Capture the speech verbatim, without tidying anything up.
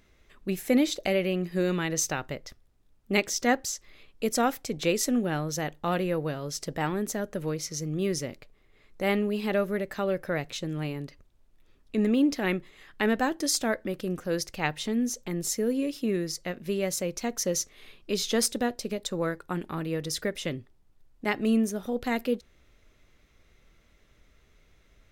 We finished editing Who Am I to Stop It? Next steps, it's off to Jason Wells at Audio Wells to balance out the voices and music. Then we head over to color correction land. In the meantime, I'm about to start making closed captions, and Celia Hughes at V S A Texas is just about to get to work on audio description. That means the whole package